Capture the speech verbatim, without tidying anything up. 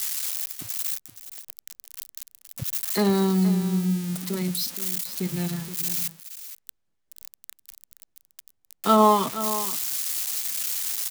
أم... طيب كده. اه اه